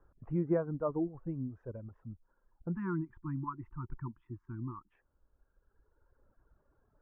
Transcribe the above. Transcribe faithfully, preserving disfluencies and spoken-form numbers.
Enthusiasm does all things, said Emerson, and therein explained why this type accomplishes so much.